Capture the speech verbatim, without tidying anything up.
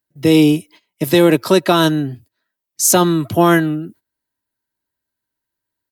they, if they were to click on some porn